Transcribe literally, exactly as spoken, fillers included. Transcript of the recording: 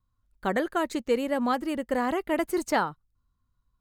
கடல் காட்சி தெரியுற மாதிரி இருக்குற அறை கிடைச்சிருச்சா?